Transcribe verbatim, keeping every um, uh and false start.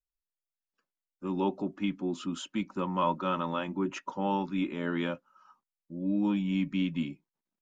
The local peoples who speak the Malgana language call the area "Woollybeedy".